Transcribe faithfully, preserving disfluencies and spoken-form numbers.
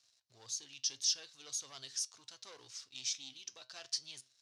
Głosy liczy trzech wylosowanych skrutatorów. Jeśli liczba kart nie